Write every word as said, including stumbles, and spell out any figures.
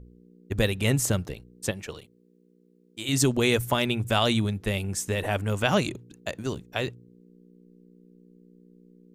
to bet against something, essentially, is a way of finding value in things that have no value. I, I,